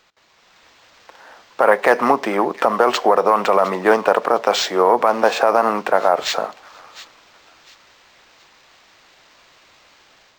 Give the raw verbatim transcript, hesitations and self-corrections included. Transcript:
Per aquest motiu, també els guardons a la millor interpretació van deixar d'entregar-se.